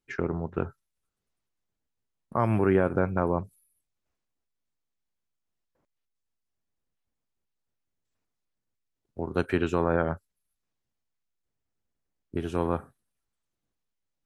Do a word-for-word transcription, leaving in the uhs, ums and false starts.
Şormutu. Hamburgerden devam. Burada pirzola ya. Pirzola.